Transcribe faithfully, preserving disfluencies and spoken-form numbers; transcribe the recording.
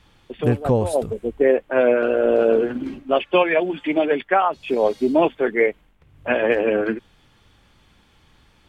Sono del costo, perché eh, la storia ultima del calcio dimostra che eh,